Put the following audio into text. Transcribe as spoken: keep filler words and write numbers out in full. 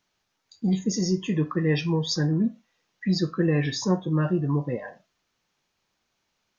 Il fait ses études au collège Mont-Saint-Louis puis au collège Sainte-Marie de Montréal.